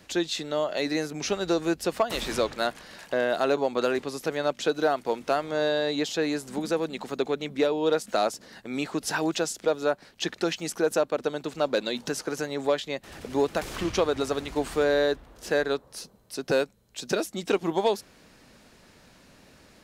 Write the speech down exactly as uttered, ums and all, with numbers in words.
No, Adrian zmuszony do wycofania się z okna, e, ale bomba dalej pozostawiona przed rampą. Tam e, jeszcze jest dwóch zawodników, a dokładnie Biały oraz Taz. Michu cały czas sprawdza, czy ktoś nie skraca apartamentów na B. No i to skracanie właśnie było tak kluczowe dla zawodników e, C R C T. Czy teraz Nitro próbował